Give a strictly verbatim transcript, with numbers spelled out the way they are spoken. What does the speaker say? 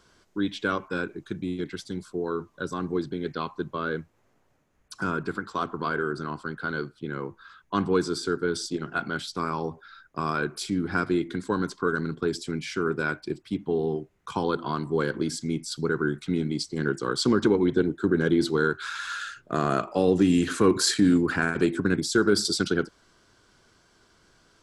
reached out that it could be interesting for, as Envoy's being adopted by uh, different cloud providers and offering kind of, you know, Envoy as a service, you know, at Mesh style, uh, to have a conformance program in place to ensure that if people call it Envoy, at least meets whatever community standards are. Similar to what we did with Kubernetes, where uh, all the folks who have a Kubernetes service essentially have to